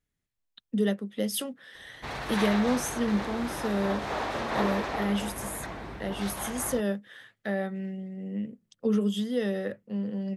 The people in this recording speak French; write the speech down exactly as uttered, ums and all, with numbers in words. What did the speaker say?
de la population. Également, si on pense, heu heu, à la justice. La justice, heu, hem, aujourd'hui, heu, on on